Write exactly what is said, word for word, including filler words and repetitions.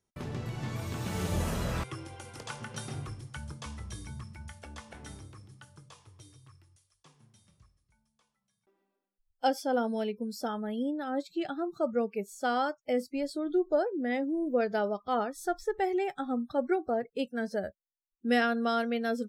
अस्सलामुअलैकुम सामाईन, आज की अहम खबरों के साथ एस बी एस उर्दू पर मैं हूँ वर्दा वकार। सबसे पहले अहम खबरों पर एक नजर। म्यांमार में नजर